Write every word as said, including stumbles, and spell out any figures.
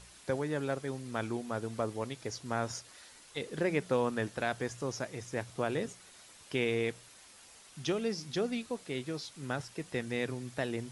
te voy a hablar de un Maluma, de un Bad Bunny, que es más eh, reggaetón, el trap, estos este, actuales, que yo les yo digo que ellos, más que tener un talento